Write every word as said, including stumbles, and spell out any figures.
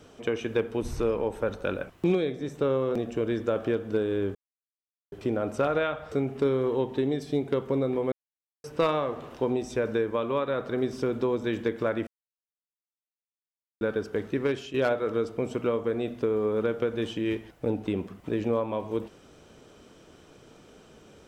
Ce-au și depus ofertele. Nu există niciun risc de a pierde finanțarea. Sunt optimist fiindcă până în momentul ăsta Comisia de Evaluare a trimis douăzeci de clarificări respective și iar răspunsurile au venit repede și în timp. Deci nu am avut